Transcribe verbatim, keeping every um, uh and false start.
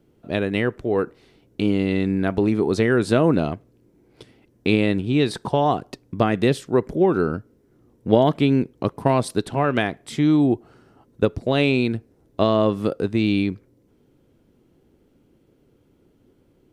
at an airport in, I believe it was Arizona, and he is caught by this reporter walking across the tarmac to the plane of the